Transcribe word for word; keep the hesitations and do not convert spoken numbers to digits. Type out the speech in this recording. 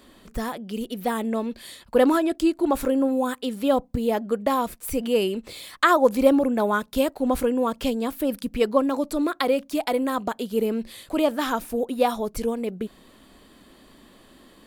ta ngiri ithano kuria muhanyuki kuma bururi wa Ethiopia Godaf Tsegei aguthire muruna wake kuma bururi wa Kenya Faith Kipyegon na gutuma arikie ari namba igiri kuria dhahabu yahotirwo ni